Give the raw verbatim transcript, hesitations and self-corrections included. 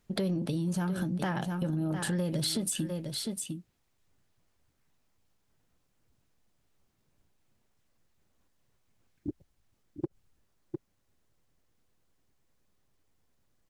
对你的影响很大，有没有之类的事情？之类的事情。